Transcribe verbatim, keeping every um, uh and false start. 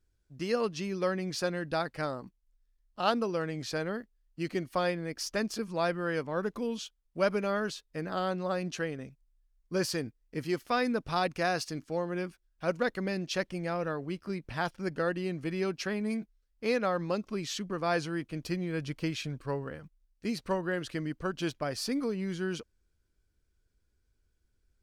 d l g learning center dot com. On the Learning Center, you can find an extensive library of articles, webinars, and online training. Listen, if you find the podcast informative, I'd recommend checking out our weekly Path of the Guardian video training and our monthly supervisory continuing education program. These programs can be purchased by single users